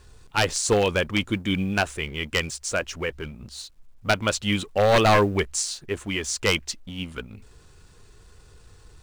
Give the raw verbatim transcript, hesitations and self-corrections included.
I saw that we could do nothing against such weapons, but must use all our wits if we escaped even.